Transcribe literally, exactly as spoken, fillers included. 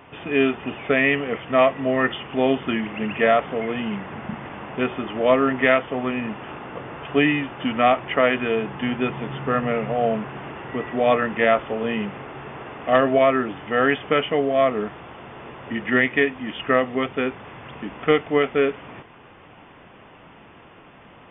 This is the same, if not more explosive than gasoline. This is water and gasoline. Please do not try to do this experiment at home with water and gasoline. Our water is very special water. You drink it, you scrub with it, you cook with it,